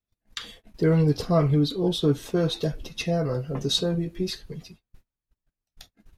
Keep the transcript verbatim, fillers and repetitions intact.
During the time he was also first deputy chairman of the Soviet Peace Committee.